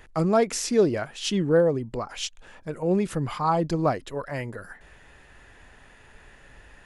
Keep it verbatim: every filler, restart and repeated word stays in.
Unlike Celia, she rarely blushed, and only from high delight or anger.